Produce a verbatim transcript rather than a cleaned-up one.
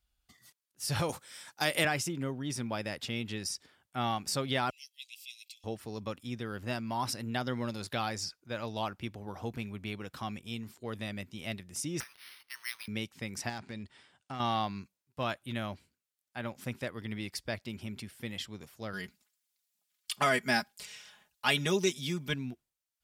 So, I, and I see no reason why that changes. Um, so yeah, I'm not really feeling too hopeful about either of them. Moss, another one of those guys that a lot of people were hoping would be able to come in for them at the end of the season and really make things happen. Um, but, you know, I don't think that we're going to be expecting him to finish with a flurry. All right, Matt, I know that you've been